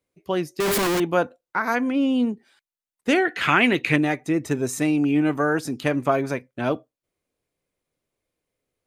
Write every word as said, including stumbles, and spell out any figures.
plays differently, but I mean, they're kind of connected to the same universe. And Kevin Feige was like, nope.